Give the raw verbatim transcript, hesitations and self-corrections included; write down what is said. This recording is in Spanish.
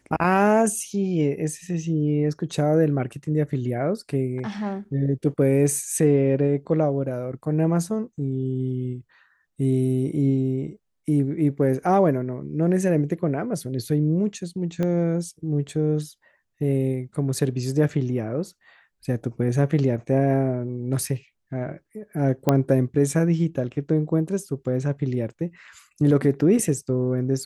Ah, sí, ese sí, sí he escuchado del marketing de afiliados, que Ajá. eh, tú puedes ser eh, colaborador con Amazon y, y, y, y, y, pues, ah, bueno, no, no necesariamente con Amazon, eso hay muchos, muchos, muchos eh, como servicios de afiliados. O sea, tú puedes afiliarte a, no sé, a, a cuanta empresa digital que tú encuentres, tú puedes afiliarte. Y lo que tú dices, tú vendes